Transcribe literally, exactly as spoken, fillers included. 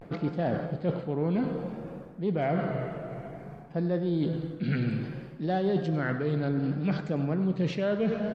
الكتاب وتكفرون ببعض. فالذي لا يجمع بين المحكم والمتشابه